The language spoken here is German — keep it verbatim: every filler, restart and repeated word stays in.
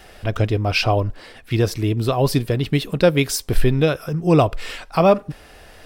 Dann könnt ihr mal schauen, wie das Leben so aussieht, wenn ich mich unterwegs befinde im Urlaub. Aber